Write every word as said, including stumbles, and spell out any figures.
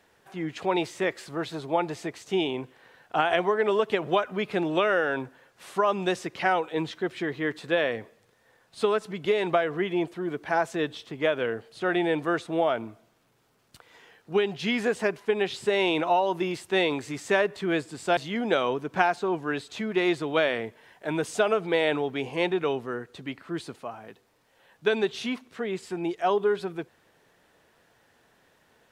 Matthew twenty-six, verses one to sixteen, uh, and we're going to look at what we can learn from this account in Scripture here today. So let's begin by reading through the passage together, starting in verse one. When Jesus had finished saying all these things, he said to his disciples, "You know, the Passover is two days away, and the Son of Man will be handed over to be crucified." Then the chief priests and the elders of the